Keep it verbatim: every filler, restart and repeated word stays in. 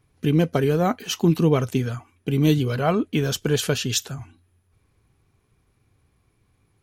Primer període és controvertida, primer lliberal i després feixista.